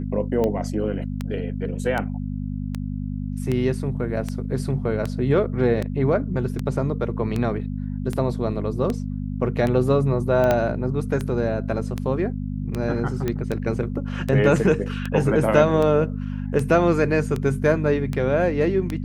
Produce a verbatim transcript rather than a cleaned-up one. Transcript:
propio vacío del, de, del océano. Sí, es un juegazo, es un juegazo. Yo re, igual me lo estoy pasando, pero con mi novia. Lo estamos jugando los dos, porque a los dos nos da, nos gusta esto de la talasofobia. No sé si ubicas el concepto. Entonces, sí, sí, sí, estamos, estamos en eso, testeando ahí que va, y hay un bicho